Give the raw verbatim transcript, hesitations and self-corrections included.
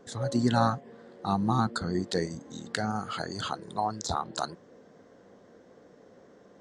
快啲啦!阿媽佢哋而家喺恆安站等